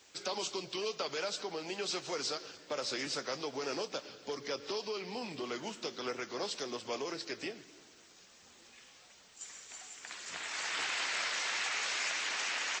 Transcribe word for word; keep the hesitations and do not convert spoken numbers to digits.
Estamos con tu nota, verás como el niño se esfuerza para seguir sacando buena nota, porque a todo el mundo le gusta que le reconozcan los valores que tiene.